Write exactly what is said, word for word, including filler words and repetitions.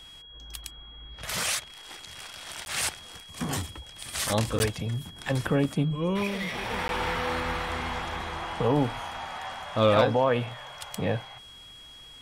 Oh, creating and creating. Oh. Oh. All right. Oh boy. Yeah.